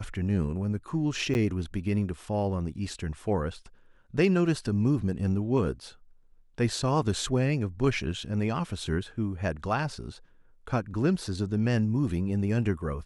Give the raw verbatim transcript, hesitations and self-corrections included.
afternoon, when the cool shade was beginning to fall on the eastern forest, they noticed a movement in the woods. They saw the swaying of bushes, and the officers, who had glasses, caught glimpses of the men moving in the undergrowth.